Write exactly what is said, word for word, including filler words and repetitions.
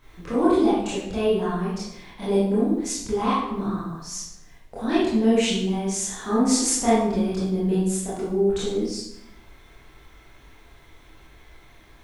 Broad electric daylight, an enormous black mass, quite motionless, hung suspended in the midst of the waters.